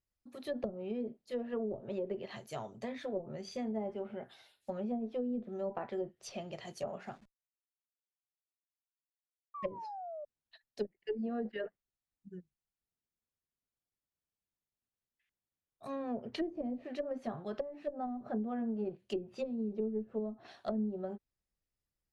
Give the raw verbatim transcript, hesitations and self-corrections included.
不就等于就是我们也得给他交吗？但是我们现在就是，我们现在就一直没有把这个钱给他交上。没错，对，因为觉得，嗯。嗯，之前是这么想过，但是呢，很多人给给建议就是说，呃，你们